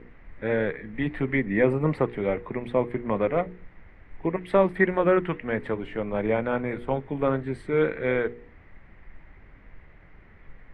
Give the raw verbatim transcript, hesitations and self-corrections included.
e, B iki B yazılım satıyorlar kurumsal firmalara. Kurumsal firmaları tutmaya çalışıyorlar. Yani hani son kullanıcısı e,